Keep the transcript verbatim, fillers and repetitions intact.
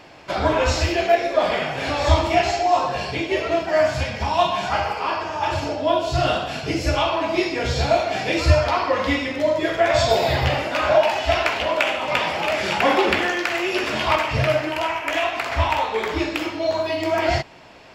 We're the seed of Abraham. So guess what? He didn't look there and say, God, I, I, I just want one son. He said, I'm going to give you a son. He said, I'm going to give you more of your best one. Are you hearing me? I'm telling you right now, God will give you more than you ask.